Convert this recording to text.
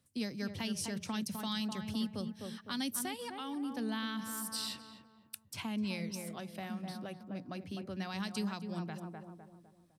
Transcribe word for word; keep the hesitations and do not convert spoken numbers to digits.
your your, your place. Your you're trying to find your people. people. And I'd and say, I'd say only the last ten years I found like my, my people. Now I do have one best